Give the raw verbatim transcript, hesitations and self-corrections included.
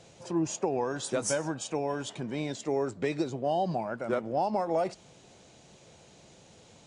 through stores, through yes. beverage stores, convenience stores, big as Walmart. I yep. mean, Walmart likes